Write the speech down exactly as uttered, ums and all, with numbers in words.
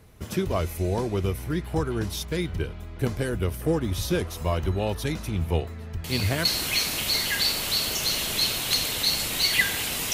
two by four with a three quarter inch spade bit compared to forty-six by DeWalt's eighteen volt. In half